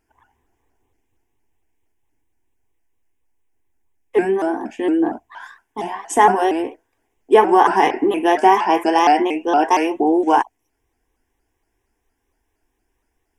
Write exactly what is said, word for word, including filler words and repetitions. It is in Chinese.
真的真的，哎呀，下回要不还那个带孩子来那个大英博物馆。